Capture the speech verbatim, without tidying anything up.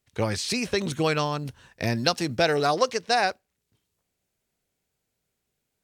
Can always see things going on and nothing better. Now look at that.